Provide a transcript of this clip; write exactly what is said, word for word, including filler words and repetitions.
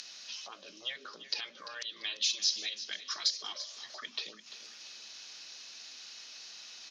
Under near contemporary mentions made by Prosper Quintin.